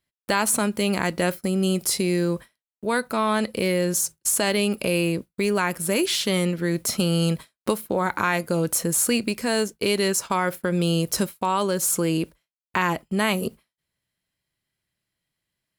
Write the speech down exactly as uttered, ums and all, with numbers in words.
that's something I definitely need to work on, is setting a relaxation routine before I go to sleep, because it is hard for me to fall asleep at night.